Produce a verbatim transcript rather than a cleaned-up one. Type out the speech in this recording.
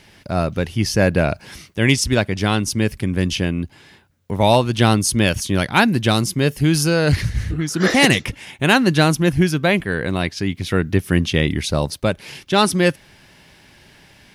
Uh, but he said uh, there needs to be like a John Smith convention of all the John Smiths. And you're like, I'm the John Smith who's a who's a mechanic, and I'm the John Smith who's a banker, and like so you can sort of differentiate yourselves. But John Smith,